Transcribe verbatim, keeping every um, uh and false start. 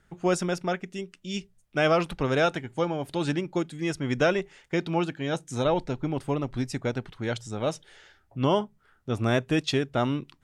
по ес ем ес маркетинг и най-важното, проверявате какво има в този линк, който ние сме ви дали, където може да кандидатствате за работа, ако има отворена позиция, която е подходяща за вас. Но да знаете, че там